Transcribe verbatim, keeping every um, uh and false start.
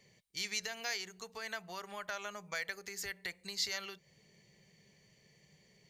ఈ విధంగా ఇరుక్కుపోయిన బోర్ మోటార్లను బయటకు తీసే టెక్నీషియన్లు